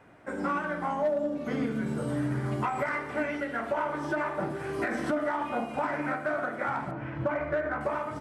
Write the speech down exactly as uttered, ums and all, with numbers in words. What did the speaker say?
Started my own business. A guy came in the barbershop and took out the fight another guy right there in the barbershop.